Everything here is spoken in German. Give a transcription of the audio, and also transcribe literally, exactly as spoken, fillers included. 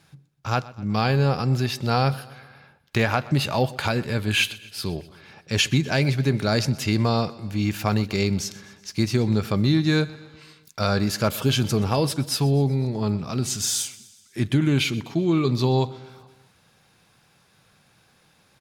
hat meiner Ansicht nach, der hat mich auch kalt erwischt. So, er spielt eigentlich mit dem gleichen Thema wie Funny Games. Es geht hier um eine Familie, äh, die ist gerade frisch in so ein Haus gezogen und alles ist idyllisch und cool und so.